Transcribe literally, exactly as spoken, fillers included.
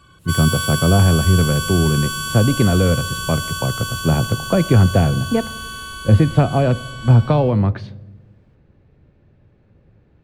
mikä on tässä aika lähellä, hirveä tuuli, niin sä et ikinä löydä siis parkkipaikkaa tästä läheltä, kun kaikki on ihan täynnä. Jep. Ja sit sä ajat vähän kauemmaksi